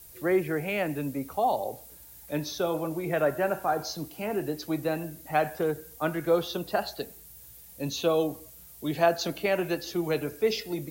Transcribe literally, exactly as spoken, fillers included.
raise your hand and be called. And so when we had identified some candidates, we then had to undergo some testing. And so we've had some candidates who had officially